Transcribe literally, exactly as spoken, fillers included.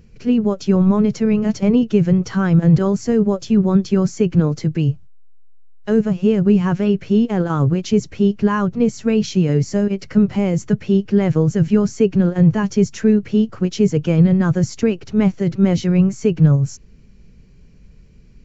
what you're monitoring at any given time and also what you want your signal to be. Over here we have a P L R, which is peak loudness ratio, so it compares the peak levels of your signal, and that is true peak, which is again another strict method measuring signals.